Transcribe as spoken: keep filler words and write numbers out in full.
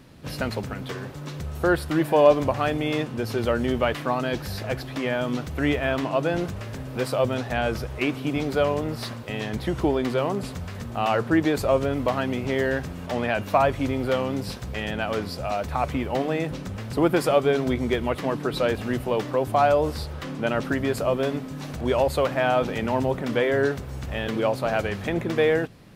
stencil printer. First three flow oven behind me, this is our new Vitronics X P M three M oven. This oven has eight heating zones and two cooling zones. Uh, our previous oven behind me here only had five heating zones, and that was uh, top heat only. So with this oven, we can get much more precise reflow profiles than our previous oven. We also have a normal conveyor, and we also have a pin conveyor.